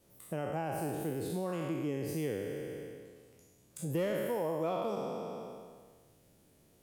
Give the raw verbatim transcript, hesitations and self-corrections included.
And our passage for this morning begins here. Therefore, welcome.